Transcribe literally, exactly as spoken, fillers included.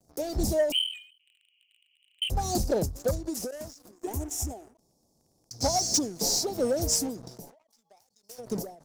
Baby girl, Michael, baby girls dancing. Part two, Sugar and Sweet. American rap.